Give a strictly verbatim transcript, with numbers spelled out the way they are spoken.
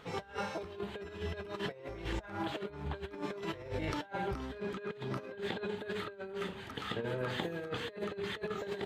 baby shark.